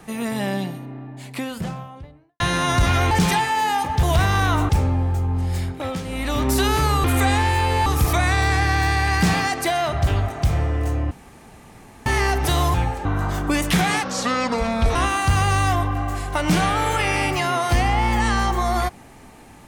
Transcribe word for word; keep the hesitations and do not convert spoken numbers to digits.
Yeah. Cause darling, I'm a little too fragile. With cracks in them. I know.